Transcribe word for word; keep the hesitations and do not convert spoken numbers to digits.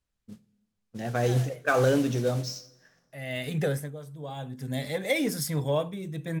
né? Vai intercalando, digamos. É, então, esse negócio do hábito, né? É, é isso, assim, o hobby, dependendo